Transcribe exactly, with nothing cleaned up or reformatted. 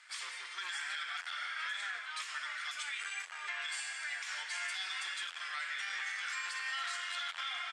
So for ladies and gentlemen, I have the pleasure of touring the country with this most talented gentleman right here. Ladies and gentlemen, Mister Marshall Tucker.